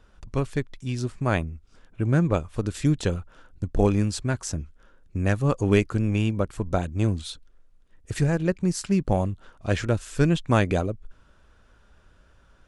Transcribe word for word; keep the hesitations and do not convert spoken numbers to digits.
the perfect ease of mind. Remember for the future Napoleon's maxim, never awaken me but for bad news. If you had let me sleep on, I should have finished my gallop